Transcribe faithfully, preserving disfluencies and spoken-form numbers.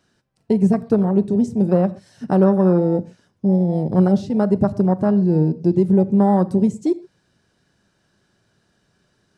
Exactement, le tourisme vert. Alors, euh, on, on a un schéma départemental de, de développement touristique